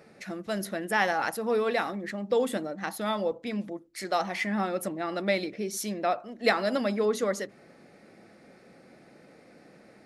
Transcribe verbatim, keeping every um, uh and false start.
成分存在的啦。最后有两个女生都选择他，虽然我并不知道他身上有怎么样的魅力可以吸引到两个那么优秀而且